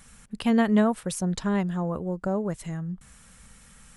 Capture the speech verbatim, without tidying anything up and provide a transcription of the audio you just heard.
We cannot know for some time how it will go with him.